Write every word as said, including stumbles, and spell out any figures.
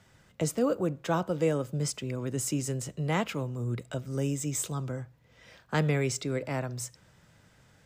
as though it would drop a veil of mystery over the season's natural mood of lazy slumber. I'm Mary Stewart Adams.